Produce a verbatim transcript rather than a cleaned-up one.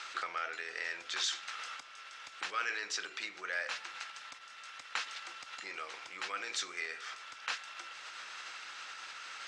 come out of there, and just running into the people that, you know, you run into here.